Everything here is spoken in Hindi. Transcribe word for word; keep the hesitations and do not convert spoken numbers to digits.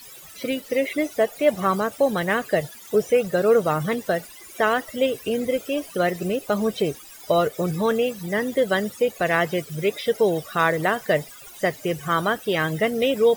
श्री कृष्ण सत्यभामा को मनाकर उसे गरुड़ वाहन पर साथ ले इंद्र के स्वर्ग में पहुँचे और उन्होंने नंदवन से पराजित वृक्ष को उखाड़ लाकर सत्यभामा के आंगन में रो